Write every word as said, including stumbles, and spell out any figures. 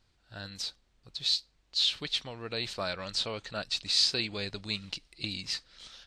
and I'll just switch my relief layer on so I can actually see where the wing is.